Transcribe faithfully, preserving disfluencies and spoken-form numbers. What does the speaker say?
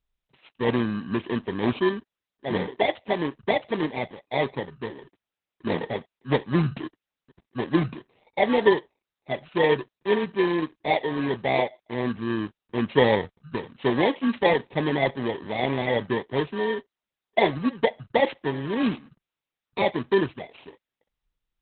spreading misinformation, I mean, that's coming, that's coming off of our credibility. You know, like what we do, what we do. I've never have said anything outwardly about Andrew until then. So once you start coming after what Ron and I have built personally, oh, you best believe I can finish that shit.